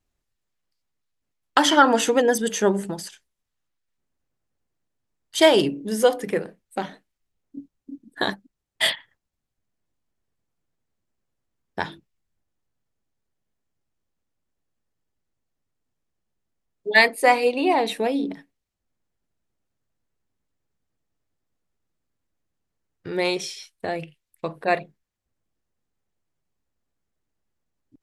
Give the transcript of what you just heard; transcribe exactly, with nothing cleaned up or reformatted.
اشهر مشروب الناس بتشربه في مصر؟ شاي، بالظبط كده صح. صح. ما تسهليها شوية. ماشي طيب، فكري.